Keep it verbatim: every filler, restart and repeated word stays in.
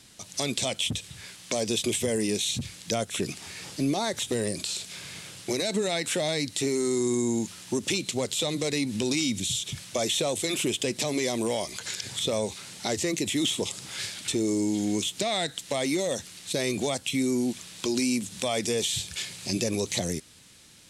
untouched by this nefarious doctrine. In my experience, whenever I try to repeat what somebody believes by self-interest, they tell me I'm wrong. So I think it's useful to start by your saying what you believe by this, and then we'll carry it.